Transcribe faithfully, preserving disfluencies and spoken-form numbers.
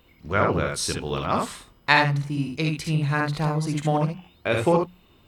Well, that's simple enough. And the eighteen hand towels each morning? Uh, for